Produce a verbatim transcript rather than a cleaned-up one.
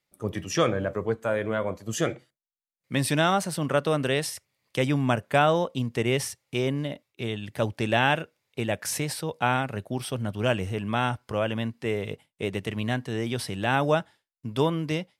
Constitución, en la propuesta de nueva Constitución. Mencionabas hace un rato, Andrés, que hay un marcado interés en el cautelar el acceso a recursos naturales, el más probablemente eh, determinante de ellos, el agua, donde